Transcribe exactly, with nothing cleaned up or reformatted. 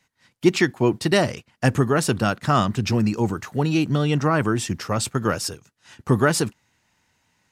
Get your quote today at Progressive dot com to join the over twenty-eight million drivers who trust Progressive. Progressive.